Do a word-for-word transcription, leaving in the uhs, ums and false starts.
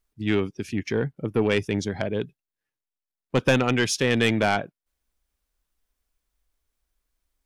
view of the future, of the way things are headed. But then understanding that